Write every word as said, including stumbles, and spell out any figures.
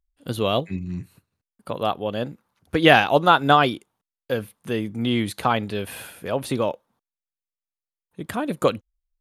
as well. Mm-hmm. Got that one in. But yeah, on that night of the news, kind of, it obviously got, it kind of got